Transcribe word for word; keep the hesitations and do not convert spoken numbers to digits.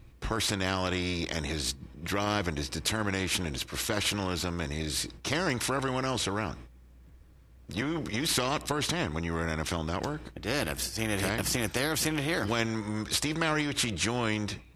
personality and his drive and his determination and his professionalism and his caring for everyone else around. You you saw it firsthand when you were at N F L Network. I did. I've seen it. Okay. I've seen it there. I've seen it here. When Steve Mariucci joined